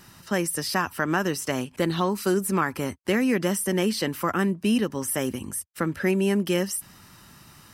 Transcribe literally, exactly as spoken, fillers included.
place to shop for Mother's Day than Whole Foods Market. They're your destination for unbeatable savings, from premium gifts